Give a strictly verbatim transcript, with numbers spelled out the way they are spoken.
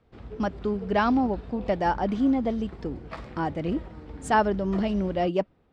ಮತ್ತು ಗ್ರಾಮ ಒಕ್ಕೂಟದ ಅಧೀನದಲ್ಲಿತ್ತು. ಆದರೆ ಸಾವಿರದ ಒಂಬೈನೂರ ಎಪ್ಪತ್ತು